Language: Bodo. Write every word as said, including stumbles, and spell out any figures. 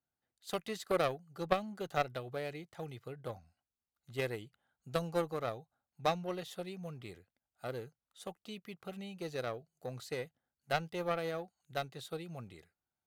छत्तीसगढ़आव गोबां गोथार दावबायारि थावनिफोर दं, जेरै डंगरगढ़आव बाम्बलेश्वरी मन्दिर आरो शक्ति पीठफोरनि गेजेराव गंसे दान्तेवाड़ायाव दान्तेश्वरी मन्दिर।